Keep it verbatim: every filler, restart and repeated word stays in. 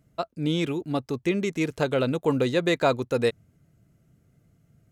ನೀರು ಮತ್ತು ತಿಂಡಿ ತೀರ್ಥಗಳನ್ನು ಕೊಂಡೊಯ್ಯಬೇಕಾಗುತ್ತದೆ.